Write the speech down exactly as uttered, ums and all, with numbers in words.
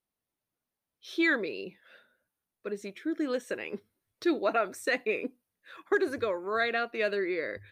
hear me, but is he truly listening to what I'm saying? Or does it go right out the other ear?